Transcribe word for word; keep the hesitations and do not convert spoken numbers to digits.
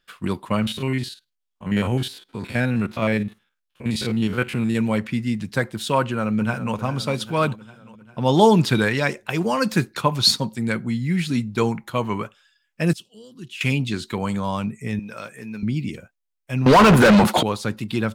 Real Crime Stories. I'm your host, Bill Cannon, retired twenty-seven year veteran of the N Y P D, Detective Sergeant out of Manhattan North Homicide Squad. I'm alone today. I, I wanted to cover something that we usually don't cover, and it's all the changes going on in uh, in the media. And one of them, of course, I think you'd have